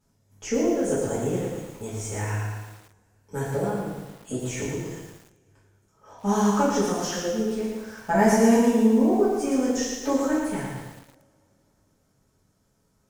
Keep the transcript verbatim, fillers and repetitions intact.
Чудо запланировать нельзя. На то и чудо. А как же волшебники? Разве они не могут делать, что хотят?